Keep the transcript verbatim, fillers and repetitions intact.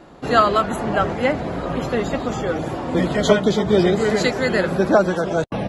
Ya Allah bismillah diye işten işe koşuyoruz. Peki, çok teşekkür ederiz. Teşekkür ederim. Detay alacak arkadaşlar.